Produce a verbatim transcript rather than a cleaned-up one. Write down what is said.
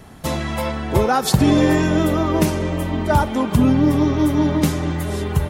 But I've still got the blues.